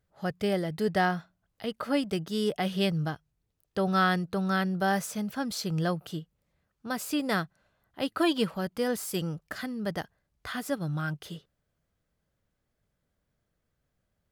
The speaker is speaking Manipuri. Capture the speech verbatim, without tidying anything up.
ꯍꯣꯇꯦꯜ ꯑꯗꯨꯗ ꯑꯩꯈꯣꯏꯗꯒꯤ ꯑꯍꯦꯟꯕ ꯇꯣꯉꯥꯟ ꯇꯣꯉꯥꯟꯕ ꯁꯦꯟꯐꯝꯁꯤꯡ ꯂꯧꯈꯤ, ꯃꯁꯤꯅ ꯑꯩꯈꯣꯏꯒꯤ ꯍꯣꯇꯦꯜꯁꯤꯡ ꯈꯟꯕꯗ ꯊꯥꯖꯕ ꯃꯥꯡꯈꯤ ꯫